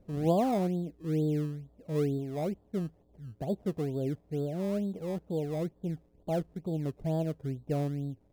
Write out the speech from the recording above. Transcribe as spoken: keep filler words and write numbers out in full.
Ron is a licensed bicycle racer and also a licensed bicycle mechanic who's done